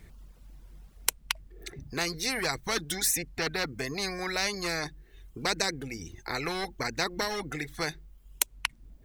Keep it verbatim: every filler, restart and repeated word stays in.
Nigeria ƒe du si te ɖe Benin ŋu lae nye Gbadagli alo Gbadagbawo gliƒe.